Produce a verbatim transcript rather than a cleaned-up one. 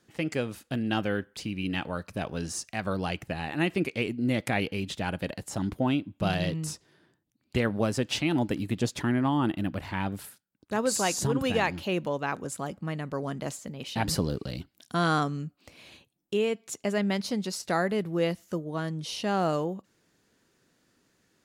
think of another T V network that was ever like that. And I think, Nick, I aged out of it at some point, but mm. there was a channel that you could just turn it on and it would have That was like, something. When we got cable, that was like my number one destination. Absolutely. Um, it, as I mentioned, just started with the one show.